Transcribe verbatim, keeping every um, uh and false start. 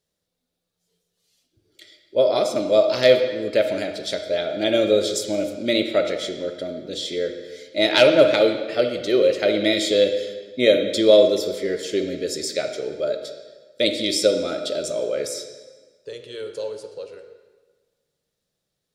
Well, awesome. Well, I will definitely have to check that out. And I know that was just one of many projects you worked on this year. And I don't know how how you do it, how you manage to, you know, do all of this with your extremely busy schedule. But thank you so much, as always. Thank you. It's always a pleasure.